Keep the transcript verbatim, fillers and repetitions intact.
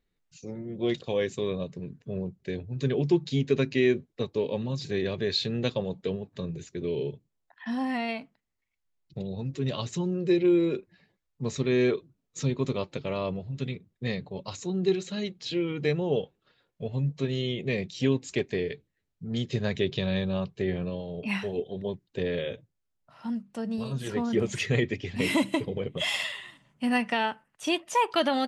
すんごいかわいそうだなと思って、本当に音聞いただけだと、あ、マジでやべえ、死んだかもって思ったんですけど、はい。もう本当に遊んでる、まあ、それ、そういうことがあったから、もう本当にね、こう遊んでる最中でも、もう本当にね、気をつけて見てなきゃいけないなっていうのをいや、思って、本当マにジで気をつそうです。けないといけないって思います。や、なんか、ちっちゃい子供